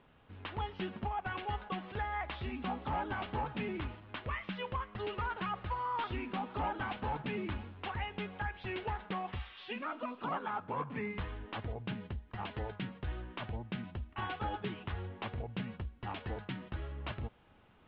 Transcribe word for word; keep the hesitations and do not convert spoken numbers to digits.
When she's bored and wants to flex, she gon' call her Bobby. When she wants to learn her phone, she gon' call her Bobby. For anytime she wants to, she not gon' call her Bobby. A Bobby, a Bobby, a Bobby, a Bobby, a Bobby, a Bobby.